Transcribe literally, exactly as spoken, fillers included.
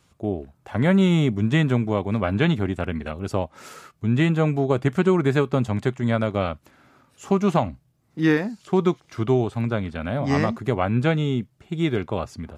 당연히 문재인 정부하고는 완전히 결이 다릅니다. 그래서 문재인 정부가 대표적으로 내세웠던 정책 중에 하나가 소주성, 예. 소득 주도 성장이잖아요. 예. 아마 그게 완전히 폐기될 것 같습니다.